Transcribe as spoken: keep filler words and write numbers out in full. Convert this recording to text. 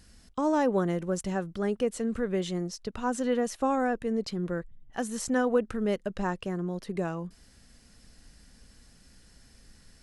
All I wanted was to have blankets and provisions deposited as far up in the timber as the snow would permit a pack animal to go.